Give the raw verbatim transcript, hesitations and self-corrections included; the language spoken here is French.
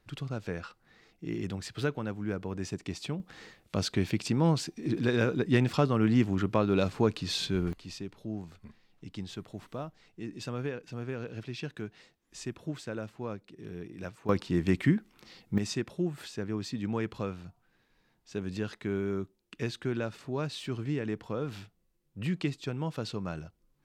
toute autre affaire. Et donc, c'est pour ça qu'on a voulu aborder cette question, parce qu'effectivement, il y a une phrase dans le livre où je parle de la foi qui, se, qui s'éprouve et qui ne se prouve pas. Et ça m'avait, ça m'avait réfléchir que s'éprouve, c'est à la fois euh, la foi qui est vécue, mais s'éprouve, ça vient aussi du mot épreuve. Ça veut dire que, est-ce que la foi survit à l'épreuve du questionnement face au mal ?